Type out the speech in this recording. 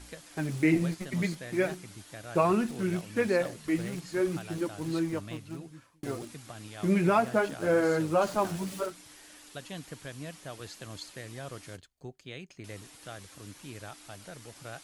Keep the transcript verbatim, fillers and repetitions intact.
hani belli bir plan dağınık gözükse de belli bir planın içinde bunları yapıldığını düşünüyorum. Çünkü zaten e, zaten bunlar L'agente premier ta' Western Australia Roger Cook jgħid li l-tal frontiera għal darb'oħra